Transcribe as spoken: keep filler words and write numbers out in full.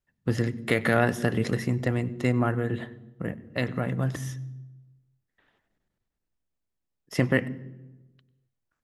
Pues el que acaba de salir recientemente, Marvel, Ri- el Rivals. Siempre,